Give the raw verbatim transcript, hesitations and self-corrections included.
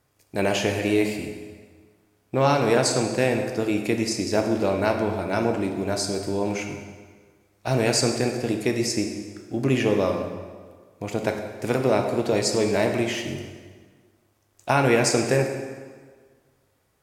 na naše hriechy. No áno, ja som ten, ktorý kedysi zabúdal na Boha, na modlitbu, na svätú omšu. Áno, ja som ten, ktorý kedysi ubližoval, možno tak tvrdo a kruto aj svojim najbližším. Áno, ja som ten,